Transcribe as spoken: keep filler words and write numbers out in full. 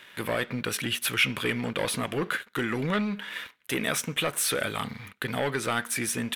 Geweihten, das liegt zwischen Bremen und Osnabrück, gelungen, den ersten Platz zu erlangen. Genauer gesagt, sie sind